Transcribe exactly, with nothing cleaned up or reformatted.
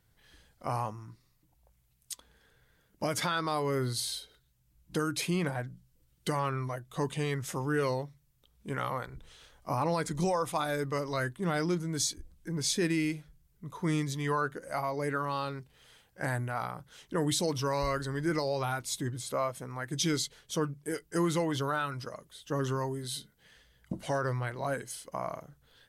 Um, by the time I was thirteen, I'd done like cocaine for real, you know, and uh, I don't like to glorify it, but like, you know, I lived in this in the city in Queens, New York, uh, later on. And, uh, you know, we sold drugs and we did all that stupid stuff. And like, it just, so it, it was always around drugs. Drugs were always a part of my life. Uh,